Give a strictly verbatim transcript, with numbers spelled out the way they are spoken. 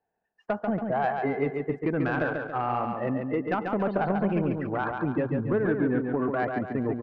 Stuff like that, it, it, it's going to matter. Um, and it, not so much, I don't think anyone drafting Desmond Ridder to be their quarterback in single